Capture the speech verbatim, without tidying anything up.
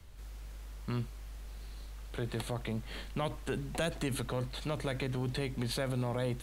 Hmm. Pretty fucking... Not th that difficult. Not like it would take me seven or eight.